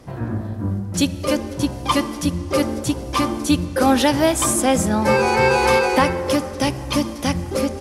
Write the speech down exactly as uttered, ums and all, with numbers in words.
Tic, tic, tic, tic, tic, quand j'avais seize ans. Tac, tac, tac,